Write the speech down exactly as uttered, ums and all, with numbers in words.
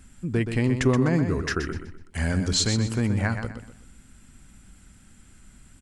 They came to a mango tree, and the same thing happened.